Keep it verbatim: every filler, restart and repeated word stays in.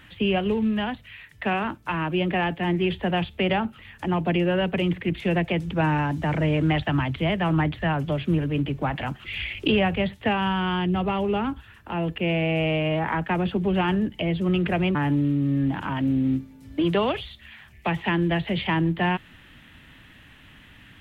i alumnes que havien quedat en llista d'espera en el període de preinscripció d'aquest darrer mes de maig, eh, del maig del dos mil vint-i-quatre. I aquesta nova aula el que acaba suposant és un increment en, en I dos, passant de seixanta